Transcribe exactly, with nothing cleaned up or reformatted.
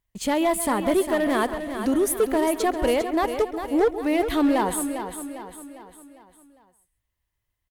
तिच्या या सादरीकरणात दुरुस्ती करायच्या प्रयत्नात तू खूप वेळ थांबलास.